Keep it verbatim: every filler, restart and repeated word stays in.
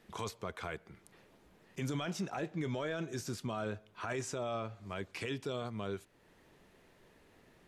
Kostbarkeiten. In so manchen alten Gemäuern ist es mal heißer, mal kälter, mal